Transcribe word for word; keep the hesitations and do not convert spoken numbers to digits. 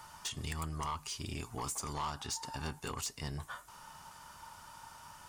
The neon marquee was the largest ever built in